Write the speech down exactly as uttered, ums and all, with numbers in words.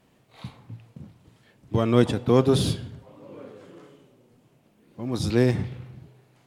Boa noite a todos. Vamos ler